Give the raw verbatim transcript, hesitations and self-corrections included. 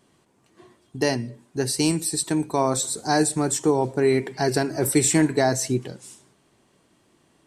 Then, the same system costs as much to operate as an efficient gas heater.